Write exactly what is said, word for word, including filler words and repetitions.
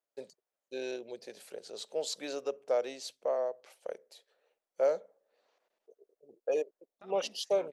Sinto que muita diferença. Se conseguires adaptar isso, pá, perfeito. Hã? É, nós gostamos.